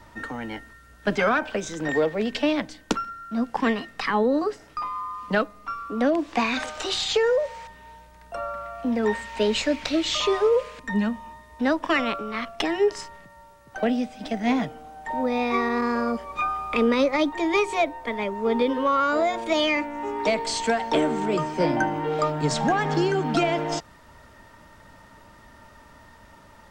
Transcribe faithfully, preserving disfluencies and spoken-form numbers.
cornet. But there are places in the world where you can't. No cornet towels? Nope. No bath tissue? No facial tissue? No. No cornet napkins? What do you think of that? Well, I might like to visit, but I wouldn't want to live there. Extra everything is what you get.